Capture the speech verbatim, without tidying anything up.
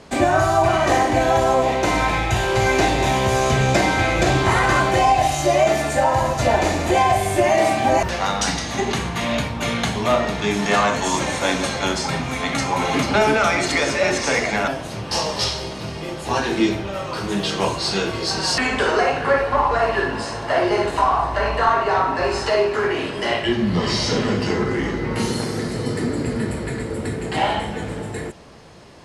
Love to be the eyeball of a famous person in Victoria. No, no, I used to get his heads taken out. Why don't you come into rock circuses? The late great rock legends. They lived fast, they died young, they stayed pretty. They're in the cemetery.